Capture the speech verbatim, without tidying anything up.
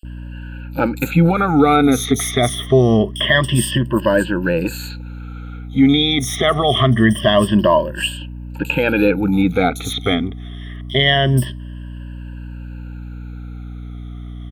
Um, if you want to run a successful county supervisor race, you need several hundred thousand dollars. The candidate would need that to spend. And